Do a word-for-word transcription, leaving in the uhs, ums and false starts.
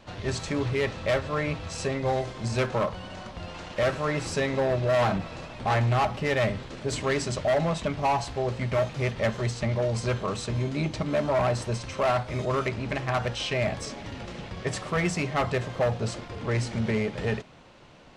is to hit every single zipper. Every single one. I'm not kidding. This race is almost impossible if you don't hit every single zipper, so you need to memorize this track in order to even have a chance. It's crazy how difficult this race can be. It